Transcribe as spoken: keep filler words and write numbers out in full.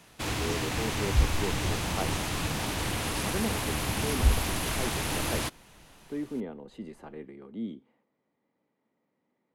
放送着をします。はい。食べ物とテーマについて書いてくださいというふうにあの指示されるより、